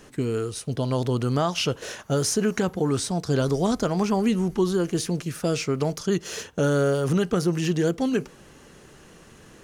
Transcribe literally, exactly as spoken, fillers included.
que sont en ordre de marche. Euh, c'est le cas pour le centre et la droite. Alors moi j'ai envie de vous poser la question qui fâche d'entrée. Euh, vous n'êtes pas obligé d'y répondre, mais